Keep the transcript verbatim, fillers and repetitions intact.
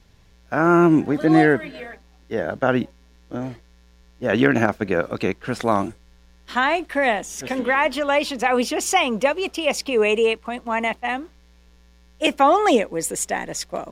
Um, we've been here, over a year. yeah, about a, well, yeah, a year and a half ago. Okay, Chris Long. Hi, Chris. Chris. Congratulations. I was just saying, W T S Q eighty-eight point one F M, if only it was the status quo.